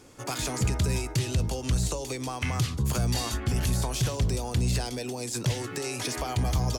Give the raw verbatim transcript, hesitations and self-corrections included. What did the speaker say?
Par chance que t'as été là pour me sauver, maman. Vraiment, les rues sont chaudes et on n'est jamais loin d'une O D. J'espère me rendre